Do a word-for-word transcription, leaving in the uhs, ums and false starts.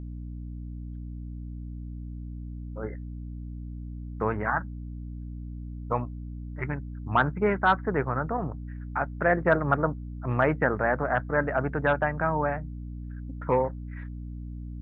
तो, तो यार तुम एक मिनट, मंथ के हिसाब से देखो ना तुम। अप्रैल चल मतलब मई चल रहा है तो अप्रैल अभी तो ज्यादा टाइम कहाँ हुआ है। तो